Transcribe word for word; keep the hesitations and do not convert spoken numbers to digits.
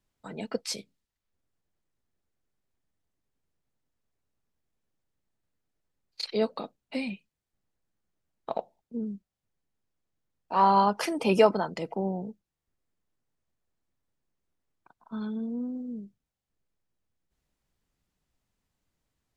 아니야, 그치? 지역 카페? 어, 음. 아, 큰 대기업은 안 되고. 아,